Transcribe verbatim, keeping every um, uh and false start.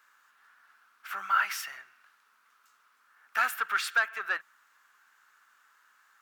for my sin. That's the perspective that